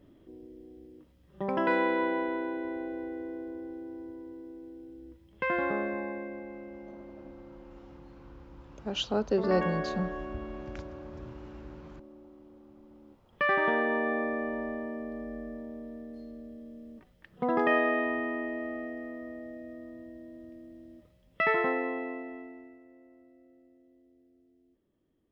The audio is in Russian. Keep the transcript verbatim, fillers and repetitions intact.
Пошла ты в задницу.